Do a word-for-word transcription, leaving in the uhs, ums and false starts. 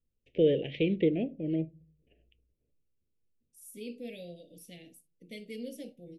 Tipo de la gente, ¿no? ¿O no? Sí, pero, o sea, te entiendo ese punto.